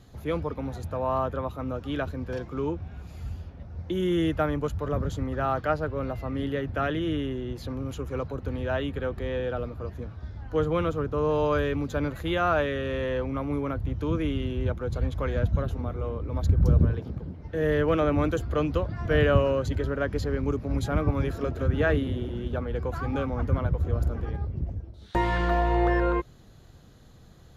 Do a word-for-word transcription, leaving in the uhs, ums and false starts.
por cómo se estaba trabajando aquí, la gente del club, y también pues por la proximidad a casa con la familia y tal, y se me surgió la oportunidad y creo que era la mejor opción. Pues bueno, sobre todo eh, mucha energía, eh, una muy buena actitud y aprovechar mis cualidades para sumar lo, lo más que pueda para el equipo. Eh, bueno, de momento es pronto, pero sí que es verdad que se ve un grupo muy sano, como dije el otro día, y ya me iré cogiendo. De momento me han acogido bastante bien.